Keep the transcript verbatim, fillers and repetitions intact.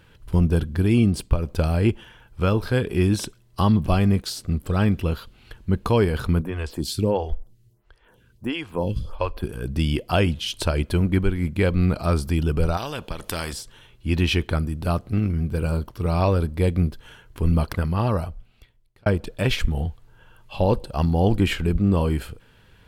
von der Greens-Partei, welche ist am wenigsten freundlich mit Koyach Medinas Israel. Die Woche hat die Aish-Zeitung übergegeben, als die liberale Partei's jüdische Kandidaten in der elektoralen Gegend von McNamara, Kate Eshmo, hat einmal geschrieben auf